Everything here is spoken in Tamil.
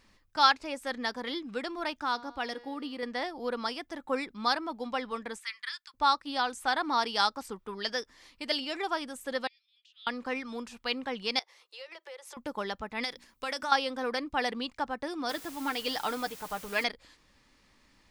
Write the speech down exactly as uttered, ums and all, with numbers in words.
கார்த்தேசர் நகரில் விடுமுறைக்காக பலர் கூடியிருந்த ஒரு மையத்திற்குள் மர்ம கும்பல் ஒன்று சென்று துப்பாக்கியால் சரமாரியாக சுட்டுள்ளது. இதில் ஏழு வயது சிறுவன், ஆண்கள், மூன்று பெண்கள் என ஏழு பேர் சுட்டுக் கொல்லப்பட்டனர். படுகாயங்களுடன் பலர் மீட்கப்பட்டு மருத்துவமனையில் அனுமதிக்கப்பட்டுள்ளனர்.